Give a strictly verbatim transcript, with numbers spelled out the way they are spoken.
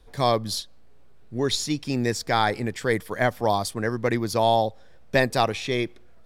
Cubs were seeking this guy in a trade for Effross when everybody was all bent out of shape